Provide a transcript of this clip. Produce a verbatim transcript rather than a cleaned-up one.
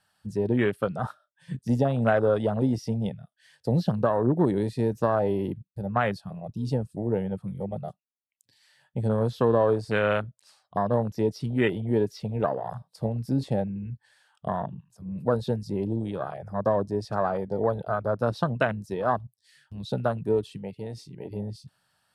节的月份啊，即将迎来的阳历新年啊，总是想到如果有一些在可能卖场啊第一线服务人员的朋友们啊，你可能会受到一些啊那种节庆乐音乐的侵扰啊，从之前啊从万圣节一路以来，然后到接下来的万啊的上诞节啊，嗯，圣诞歌曲每天洗每天洗，